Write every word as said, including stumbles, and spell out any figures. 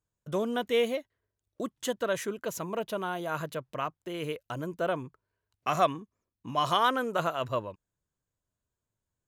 पदोन्नतेः, उच्चतरशुल्कसंरचनायाः च प्राप्तेः अनन्तरम् अहं महानन्दः अभवम्।